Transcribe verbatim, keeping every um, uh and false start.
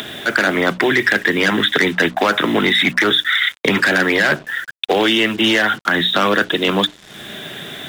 la calamidad pública teníamos treinta y cuatro municipios en calamidad. Hoy en día, a esta hora, tenemos